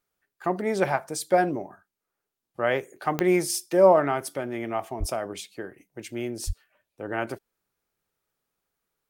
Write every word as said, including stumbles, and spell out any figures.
Companies will have to spend more, right? Companies still are not spending enough on cybersecurity, which means they're going to have to